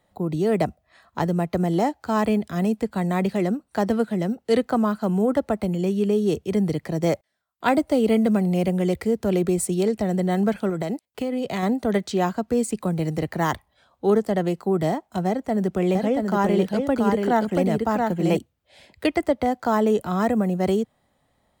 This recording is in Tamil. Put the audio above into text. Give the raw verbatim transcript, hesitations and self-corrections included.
கூடிய இடம். அது மட்டுமல்ல, காரின் அனைத்து கண்ணாடிகளும் கதவுகளும் இறுக்கமாக மூடப்பட்ட நிலையிலேயே இருந்திருக்கிறது. அடுத்த இரண்டு மணி நேரங்களுக்கு தொலைபேசியில் தனது நண்பர்களுடன் கெரி ஆன் தொடர்ச்சியாக பேசிக் கொண்டிருந்திருக்கிறார். ஒரு தடவை கூட அவர் தனது பிள்ளைகள் காரில் எப்படி இருக்கிறார்கள் என பார்க்கவில்லை. கிட்டத்தட்ட காலை ஆறு மணி வரை